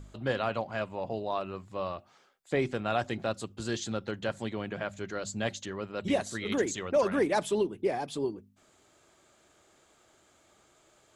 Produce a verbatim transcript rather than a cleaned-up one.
admit I don't have a whole lot of uh, faith in that. I think that's a position that they're definitely going to have to address next year, whether that be yes, free agreed. agency or the no, draft. Agreed. Absolutely. Yeah, absolutely.